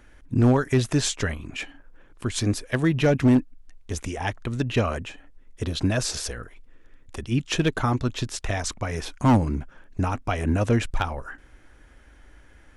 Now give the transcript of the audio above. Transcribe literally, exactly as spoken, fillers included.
Nor is this strange, for since every judgment is the act of the judge, it is necessary that each should accomplish its task by his own, not by another's power.